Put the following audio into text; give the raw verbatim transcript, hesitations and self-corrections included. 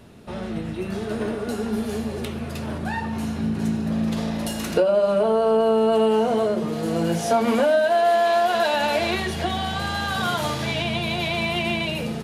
The summer